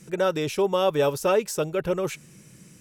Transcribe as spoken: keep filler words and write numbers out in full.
ના દેશોમાં વ્યાવસાયિક સંગઠનો